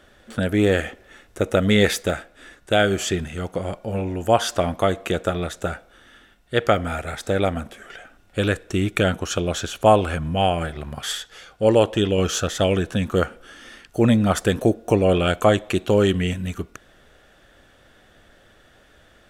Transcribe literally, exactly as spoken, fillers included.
Ne vie tätä miestä täysin, joka on ollut vastaan kaikkia tällaista epämääräistä elämäntyyliä. Elettiin ikään kuin sellaisessa valhemaailmassa. Olotiloissa sä olit niin kuin kuningasten kukkoloilla ja kaikki toimii niin kuin